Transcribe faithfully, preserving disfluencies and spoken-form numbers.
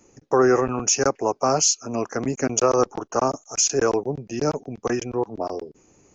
Però irrenunciable pas en el camí que ens ha de portar a ser algun dia un país normal.